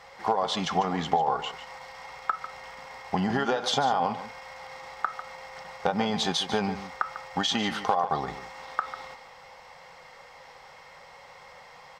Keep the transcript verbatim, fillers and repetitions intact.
across each one of these bars. When you hear that sound, that means it's been received properly.